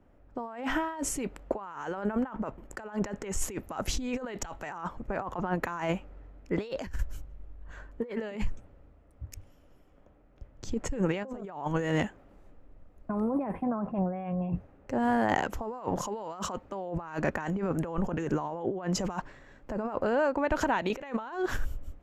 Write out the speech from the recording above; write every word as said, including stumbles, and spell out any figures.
ร้อยห้าสิบกว่าแล้วน้ำหนักแบบกำลังจะเจ็ดสิบอ่ะพี่ก็เลยจับไปอ่ะไปออกกำลังกายเละเละเลยคิดถึงเรียกสยองเลยเนี่ยน้องอยากให้น้องแข็งแรงไงก็แหละเพราะว่าเขาบอกว่าเขาโตมากับการที่แบบโดนคนอื่นล้อว่าอ้วนใช่ปะแต่ก็แบบเออก็ไม่ต้องขนาดนี้ก็ได้มั้ง